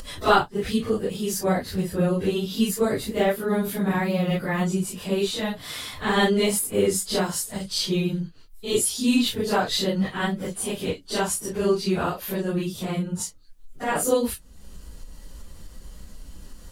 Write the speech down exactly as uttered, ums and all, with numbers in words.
but the people that he's worked with will be. He's worked with everyone from Ariana Grande to Kesha, and this is just a tune. It's huge production and the ticket just to build you up for the weekend. That's all.